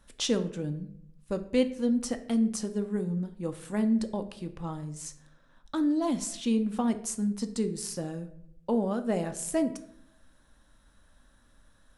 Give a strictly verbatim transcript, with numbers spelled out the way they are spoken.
Children, forbid them to enter the room your friend occupies, unless she invites them to do so, or they are sent